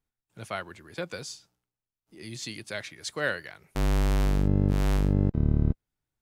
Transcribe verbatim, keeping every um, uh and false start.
And if I were to reset this, you see it's actually a square again.